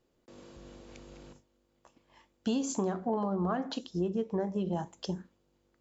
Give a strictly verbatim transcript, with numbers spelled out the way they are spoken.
песня о мой мальчик едет на девятке.